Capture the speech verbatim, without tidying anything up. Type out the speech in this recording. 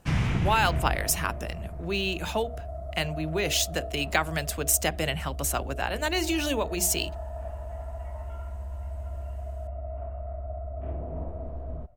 Wildfires happen. We hope and we wish that the governments would step in and help us out with that. And that is usually what we see.